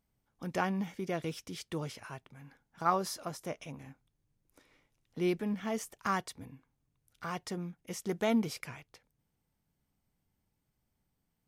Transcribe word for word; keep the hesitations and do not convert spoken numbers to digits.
Und dann wieder richtig durchatmen, raus aus der Enge. Leben heißt atmen. Atem ist Lebendigkeit.